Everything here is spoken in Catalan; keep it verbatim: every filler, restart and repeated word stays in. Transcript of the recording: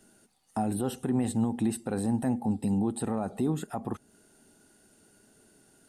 Els dos primers nuclis presenten continguts relatius aproximats.